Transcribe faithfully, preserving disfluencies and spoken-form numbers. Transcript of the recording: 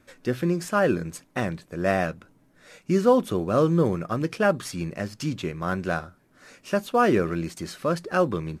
Deafening Silence, and The Lab. He is also well known on the club scene as D J Mandla. Hlatshwayo released his first album in